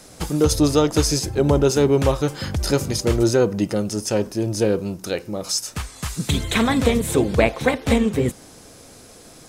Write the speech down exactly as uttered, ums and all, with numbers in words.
Und dass du sagst, dass ich immer dasselbe mache, trifft nicht, wenn du selber die ganze Zeit denselben Dreck machst. Wie kann man denn so wack rappen?